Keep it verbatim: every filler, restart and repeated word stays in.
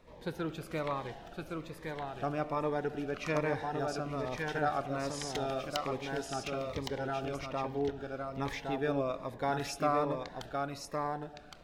Předsedu české vlády. Předsedu české vlády. Dámy a pánové, dobrý večer. Pánové, já jsem večer. včera a dnes včera společně dnes s náčelníkem generálního štábu navštívil Afghánistán. Afghánistán.